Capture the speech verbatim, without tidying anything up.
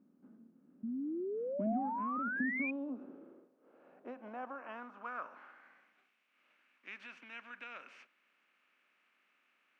When you're out of control, it never ends well. It just never does.